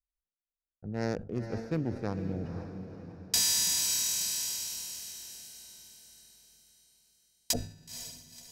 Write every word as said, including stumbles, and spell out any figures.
And there is a cymbal sounding there.